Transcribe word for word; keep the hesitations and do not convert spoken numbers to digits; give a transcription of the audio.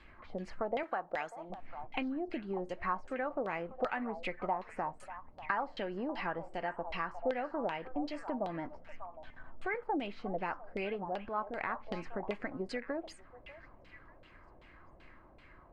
for their web browsing, and you could use a password override for unrestricted access. I'll show you how to set up a password override in just a moment. For information about creating web blocker actions for different user groups,